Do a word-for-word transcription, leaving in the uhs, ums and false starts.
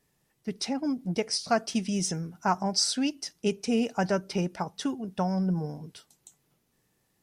Le terme d'extractivisme a ensuite été adopté partout dans le monde.